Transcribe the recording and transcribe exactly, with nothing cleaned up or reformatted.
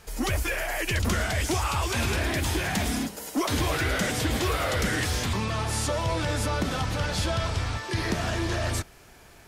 Within your grace, while it exists, we're put into place. My soul is under pressure, the end is